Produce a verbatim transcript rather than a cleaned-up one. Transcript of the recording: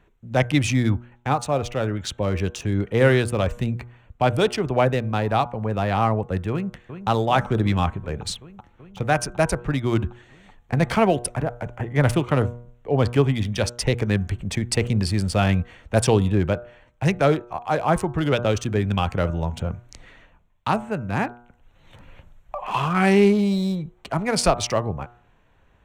that gives you outside Australia exposure to areas that I think, by virtue of the way they're made up and where they are and what they're doing, are likely to be market leaders. So that's that's a pretty good, and they're kind of all, I, I, again, I feel kind of almost guilty using just tech and then picking two tech indices and saying that's all you do. But I think those, I, I feel pretty good about those two beating the market over the long term. Other than that, I, I'm going to start to struggle, mate.